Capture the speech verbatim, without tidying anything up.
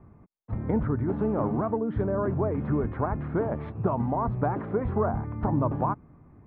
Introducing a revolutionary way to attract fish, the Mossback Fish Rack. From the bottom